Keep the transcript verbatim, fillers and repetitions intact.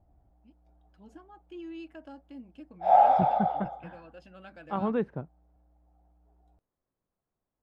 え、戸ざまっていう言い方って結構珍しかったんですけど、私の中であ、本当は。ですか。